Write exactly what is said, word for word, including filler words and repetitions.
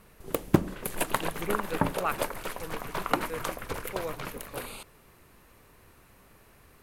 De brûnde plak om it rite foaren te kommen.